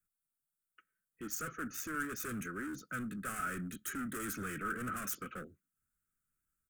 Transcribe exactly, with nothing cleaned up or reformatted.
He suffered serious injuries and died two days later in hospital.